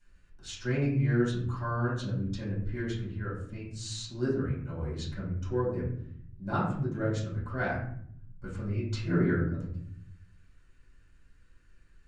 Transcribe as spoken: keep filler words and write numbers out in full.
The straining ears of Carnes and Lieutenant Pierce could hear a faint slithering noise coming toward them, not from the direction of the crack, but from the interior of the